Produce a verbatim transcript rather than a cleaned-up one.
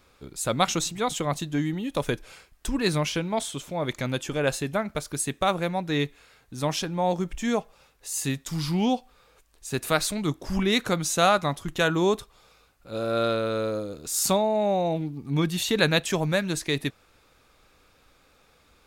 Ça marche aussi bien sur un titre de huit minutes en fait. Tous les enchaînements se font avec un naturel assez dingue parce que c'est pas vraiment des enchaînements en rupture. C'est toujours cette façon de couler comme ça d'un truc à l'autre euh, sans modifier la nature même de ce qui a été.